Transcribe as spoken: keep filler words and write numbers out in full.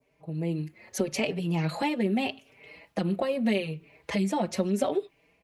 của mình, rồi chạy về nhà khoe với mẹ. Tấm quay về, thấy giỏ trống rỗng.